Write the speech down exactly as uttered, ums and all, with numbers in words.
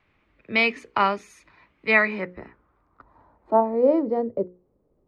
makes us very happy. For religion, it